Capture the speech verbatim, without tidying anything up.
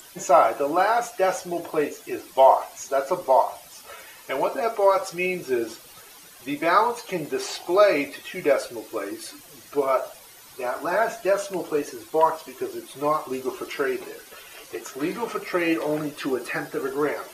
inside. The last decimal place is bots. That's a bots. And what that bots means is the balance can display to two decimal place, but that last decimal place is bots because it's not legal for trade there. It's legal for trade only to a tenth of a gram.